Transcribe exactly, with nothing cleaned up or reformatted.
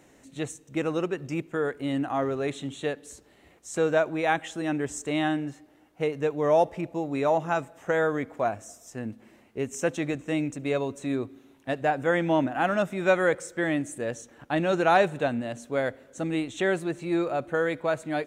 just get a little bit deeper in our relationships so that we actually understand, hey, that we're all people, we all have prayer requests, and it's such a good thing to be able to, at that very moment. I don't know if you've ever experienced this. I know that I've done this, where somebody shares with you a prayer request, and you're like,